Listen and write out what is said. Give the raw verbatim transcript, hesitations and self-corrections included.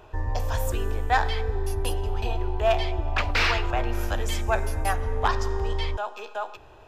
If I speed it up, think you handle that. You ain't ready for this work now. Watch me throw it, throw it.